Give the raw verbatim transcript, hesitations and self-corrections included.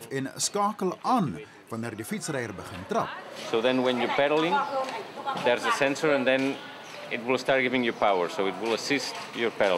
en skakel aan wanneer die fietsryer begin trap. So then when you're pedaling, there's a sensor and then it will start giving you power, so it will assist your pedal.